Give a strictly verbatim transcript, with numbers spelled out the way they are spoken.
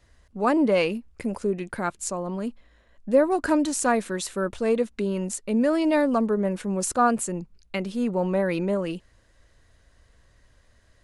One day, concluded Kraft solemnly, there will come to Cypher's for a plate of beans a millionaire lumberman from Wisconsin, and he will marry Millie.